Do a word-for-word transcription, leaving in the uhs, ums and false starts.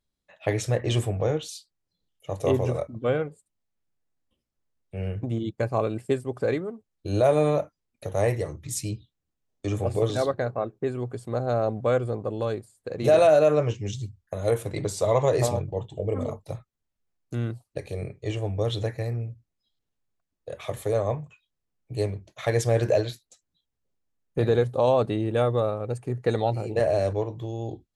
حاجه اسمها ايج اوف امبايرز، مش عارف تعرفها ايج ولا اوف لا. امبايرز مم. دي كانت على الفيسبوك تقريبا. لا لا لا، كانت عادي على البي سي. ايج اوف اصل في لعبه امبايرز. كانت على الفيسبوك اسمها امبايرز اند لايز لا تقريبا. لا لا لا، مش مش دي، انا عارفها دي بس اعرفها اسما اه. برضه، عمري ما لعبتها. امم. لكن ايج اوف امبايرز ده كان حرفيا عمرو جامد. حاجه اسمها ريد اليرت. ريد يعني اليرت، اه دي لعبه ناس كتير بيتكلموا عنها دي دي. بقى برضه